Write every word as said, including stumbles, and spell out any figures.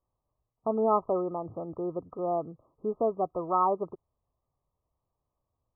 And we also, we mentioned David Grimm. He says that the rise of